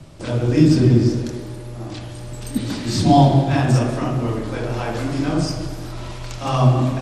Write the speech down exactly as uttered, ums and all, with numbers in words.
I believe to these, um, these small pans up front where we play the high windy notes. Um,